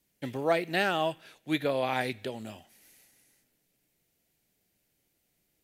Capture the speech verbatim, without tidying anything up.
And but right now, we go, I don't know.